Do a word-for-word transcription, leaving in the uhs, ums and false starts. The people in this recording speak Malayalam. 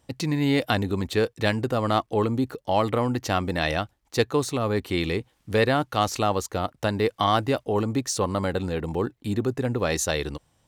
മാറ്റിനിനിയെ അനുഗമിച്ച് രണ്ട് തവണ ഒളിമ്പിക് ഓൾ റൗണ്ട് ചാമ്പ്യനായ ചെക്കോസ്ലോവാക്യയിലെ വെരാ കാസ്ലാവസ്ക തന്റെ ആദ്യ ഒളിമ്പിക് സ്വർണ്ണ മെഡൽ നേടുമ്പോൾ ഇരുപത്തിരണ്ട് വയസ്സായിരുന്നു.